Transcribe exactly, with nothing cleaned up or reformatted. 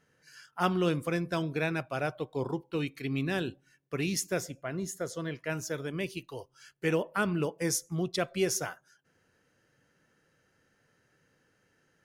AMLO enfrenta un gran aparato corrupto y criminal. Priistas y panistas son el cáncer de México, pero AMLO es mucha pieza.